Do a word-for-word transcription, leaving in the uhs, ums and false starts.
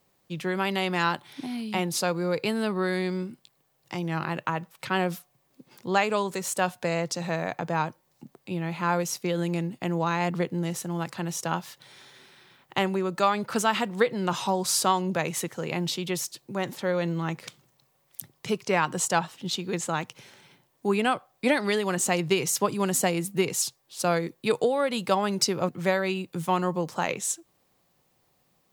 you drew my name out. Hey. And so we were in the room and, you know, I'd, I'd kind of laid all this stuff bare to her about, you know, how I was feeling and, and why I'd written this and all that kind of stuff. And we were going, because I had written the whole song basically, and she just went through and like picked out the stuff, and she was like, well, you're not, you don't really want to say this. What you want to say is this. So you're already going to a very vulnerable place.